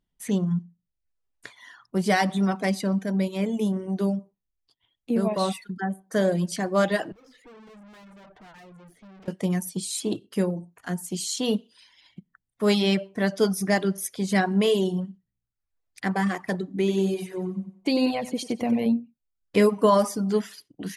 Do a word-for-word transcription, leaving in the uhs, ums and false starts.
Sim. O Jade de Uma Paixão também é lindo. Eu Eu acho. gosto bastante. Agora, dos filmes mais atuais, assim, que eu tenho assisti que eu assisti, foi eh, Pra Todos os Garotos que Já Amei, A Barraca do Beijo. Sim, assisti também. Eu gosto do, f- do